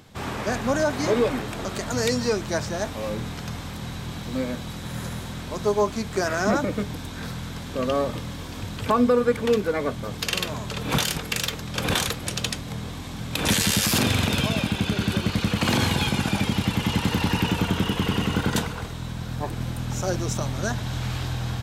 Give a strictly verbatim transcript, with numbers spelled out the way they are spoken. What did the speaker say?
네? 머리 감기? 머리 감기. 오케이, 하나 엔진 감기 하시나요? 어, 네. 어떠고 기까나? ただサンダルで来るんじゃなかった。サイドスタンドね。